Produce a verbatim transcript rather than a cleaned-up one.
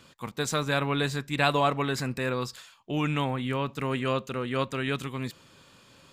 cortezas de árboles, he tirado árboles enteros, uno y otro y otro y otro y otro con mis...